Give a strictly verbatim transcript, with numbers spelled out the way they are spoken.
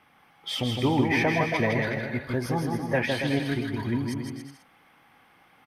Son dos est chamois clair et présente des taches symétriques brunes.